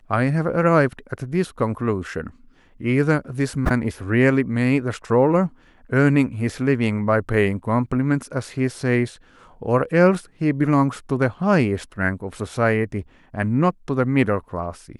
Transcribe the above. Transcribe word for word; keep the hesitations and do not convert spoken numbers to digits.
I have arrived at this conclusion. Either this man is really May the stroller, earning his living by paying compliments as he says, or else he belongs to the highest rank of society and not to the middle classes.